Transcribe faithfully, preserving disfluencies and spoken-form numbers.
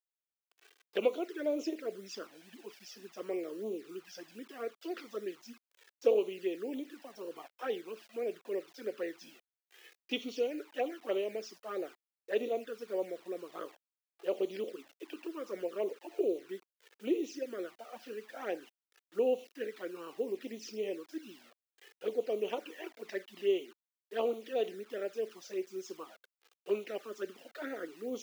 Democratic Alliance e tla buisana le diofisiri tsa Mangaung ho lokisa dimetara tsohle tsa metsi tse robehileng le ho netefatsa hore baahi ba fumana dikoloto tse nepahetseng. Tefiso ya nakwana ya masepala ya diranta tse ka bang makgolo a mararo ya kgwedi le kgwedi e totobatsa moralo o mobe mme e siya malapa a ferekane le ho ferekanywa haholo ke ditshenyehelo tse ding. Re kopa mehato e potlakileng ya ho nkela dimetara tse fosahetseng sebaka, ho ntlafatsa dikgokahanyo le ho